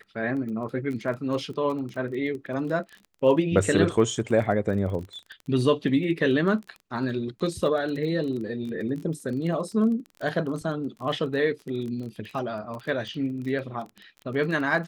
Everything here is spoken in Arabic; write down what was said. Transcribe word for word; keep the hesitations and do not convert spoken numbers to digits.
فاهم ان هو فكره مش عارف ان هو الشيطان ومش عارف ايه والكلام ده. فهو بيجي بس يكلمك بتخش تلاقي حاجة تانية خالص. بالظبط، بيجي يكلمك عن القصه بقى اللي هي ال- ال- اللي انت مستنيها اصلا. اخد مثلا عشر دقايق في الم- في الحلقه او اخر عشرين دقيقه في الحلقه. طب يا ابني انا قاعد